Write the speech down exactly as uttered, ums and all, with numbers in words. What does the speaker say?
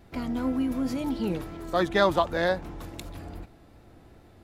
I know we was in here. Those girls up there,